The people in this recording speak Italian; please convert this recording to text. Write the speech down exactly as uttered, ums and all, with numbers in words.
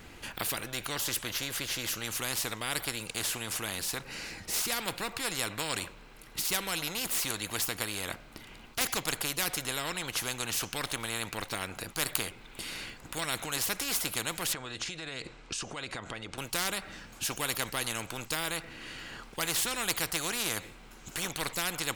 a fare dei corsi specifici sull'influencer marketing e sull'influencer, siamo proprio agli albori, siamo all'inizio di questa carriera. Ecco perché i dati della ONIM ci vengono in supporto in maniera importante, perché con alcune statistiche noi possiamo decidere su quali campagne puntare, su quali campagne non puntare, quali sono le categorie più importanti da